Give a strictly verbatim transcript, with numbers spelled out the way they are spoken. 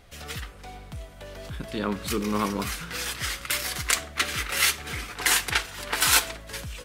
Vediamo solo una mano.